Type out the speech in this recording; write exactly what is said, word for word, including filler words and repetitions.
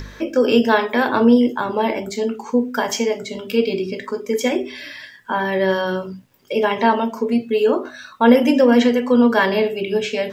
তো এই গানটা আমি আমার একজন খুব কাছের একজনকে ডেডিকেট করতে চাই। আর এই গানটা আমার খুবই প্রিয়। অনেকদিন তোমাদের সাথে কোনো গানের ভিডিও শেয়ার